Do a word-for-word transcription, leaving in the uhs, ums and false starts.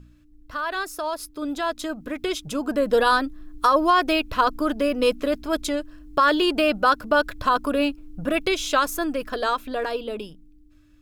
ठारां सौ सतुंजा च ब्रिटिश जुग दे दुरान, आउवा दे ठाकुर दे नेतृत्व च पाली दे बक्ख बक्ख ठाकुरें ब्रिटिश शासन दे खलाफ लड़ाई लड़ी।